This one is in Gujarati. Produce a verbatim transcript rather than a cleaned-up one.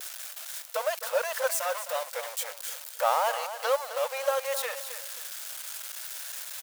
તમે ખરેખર સારું કામ કર્યું છે. કાર એકદમ નવી લાગે છે.